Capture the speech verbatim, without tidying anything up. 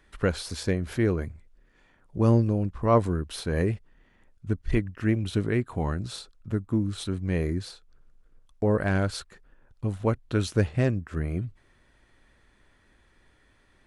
express the same feeling. Well-known proverbs say, "The pig dreams of acorns, the goose of maize," or ask, "Of what does the hen dream?"